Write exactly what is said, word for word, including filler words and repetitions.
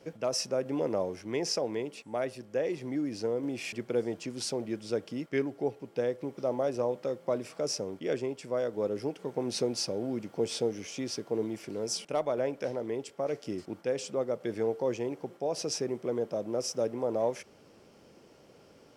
da cidade de Manaus. Mensalmente, mais de dez mil exames de preventivos são lidos aqui pelo corpo técnico da mais alta qualificação. E a gente vai agora, junto com a Comissão de Saúde, Constituição e Justiça, Economia e Finanças, trabalhar internamente para que o teste do H P V oncogênico possa ser implementado na cidade de Manaus.